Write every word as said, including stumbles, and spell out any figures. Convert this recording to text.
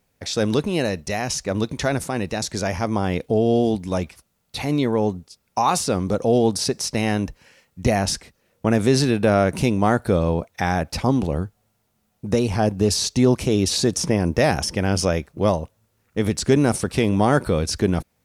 Actually, I'm looking at a desk. I'm looking, trying to find a desk because I have my old, like ten year old, awesome, but old sit stand desk. When I visited uh, King Marco at Tumblr, they had this steel case sit stand desk. And I was like, well, if it's good enough for King Marco, it's good enough.